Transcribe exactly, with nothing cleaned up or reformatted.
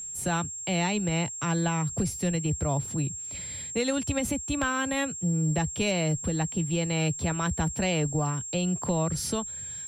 è, ahimè, alla questione dei profughi. Nelle ultime settimane, da che quella che viene chiamata tregua è in corso,